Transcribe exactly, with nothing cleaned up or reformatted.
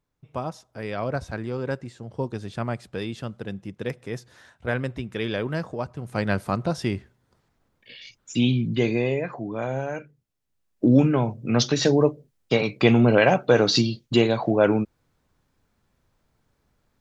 Pass, eh, ahora salió gratis un juego que se llama Expedition treinta y tres, que es realmente increíble. ¿Alguna vez jugaste un Final Fantasy? Sí, llegué a jugar uno, no estoy seguro qué, qué número era, pero sí llegué a jugar uno.